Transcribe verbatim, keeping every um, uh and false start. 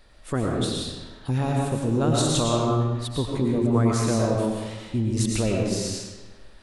Friends, I have for the last time spoken of myself in this place.